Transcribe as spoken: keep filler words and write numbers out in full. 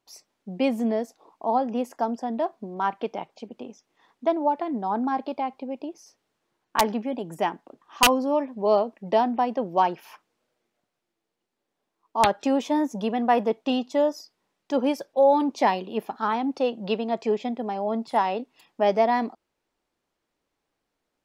business, all these comes under market activities. Then what are non-market activities? I'll give you an example. Household work done by the wife, or tuitions given by the teachers to his own child. If I am giving a tuition to my own child, whether I am